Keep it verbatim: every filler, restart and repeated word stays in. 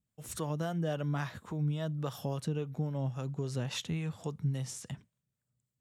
افتادن در محکومیت به خاطر گناه گذشته خود نسته.